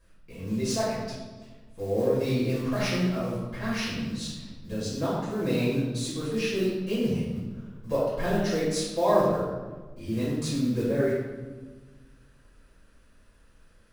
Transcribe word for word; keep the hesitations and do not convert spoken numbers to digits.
In the second, for the impression of passions does not remain superficially in him, but penetrates farther, even to the very